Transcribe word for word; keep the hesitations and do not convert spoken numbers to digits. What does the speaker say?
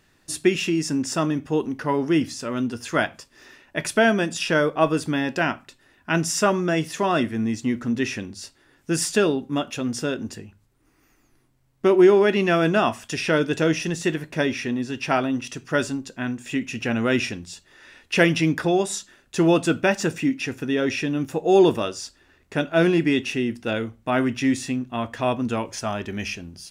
Species and some important coral reefs are under threat. Experiments show others may adapt, and some may thrive in these new conditions. There's still much uncertainty. But we already know enough to show that ocean acidification is a challenge to present and future generations. Changing course towards a better future for the ocean and for all of us can only be achieved, though, by reducing our carbon dioxide emissions.